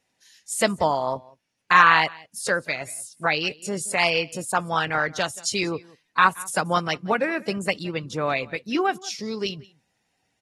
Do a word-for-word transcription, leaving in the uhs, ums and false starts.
simple at surface, right? To say to someone or just to ask someone, like, what are the things that you enjoy? But you have truly